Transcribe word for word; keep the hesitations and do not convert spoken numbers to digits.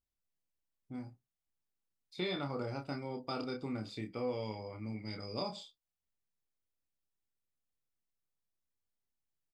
Eh, Sí, en las orejas tengo un par de tunelcitos número dos.